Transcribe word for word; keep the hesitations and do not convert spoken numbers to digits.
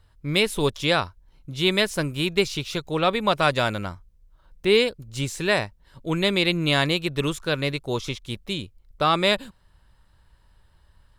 में सोचेआ जे में संगीत दे शिक्षक कोला बी मता जाननां, ते जिसलै उ'न्नै मेरे ञ्याणे गी दरुस्त करने दी कोशश कीती तां में